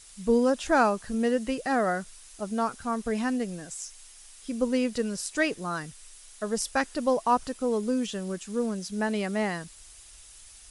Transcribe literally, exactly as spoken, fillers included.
Boulatruelle committed the error of not comprehending this. He believed in the straight line, a respectable optical illusion which ruins many a man.